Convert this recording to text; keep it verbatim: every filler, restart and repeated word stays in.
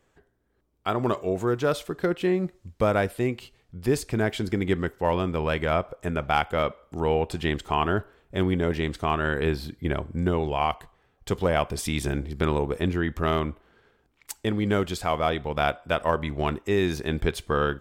I don't want to over adjust for coaching, but I think this connection is going to give McFarland the leg up and the backup role to James Conner. And we know James Conner is, you know, no lock to play out the season. He's been a little bit injury prone. And we know just how valuable that that R B one is in Pittsburgh.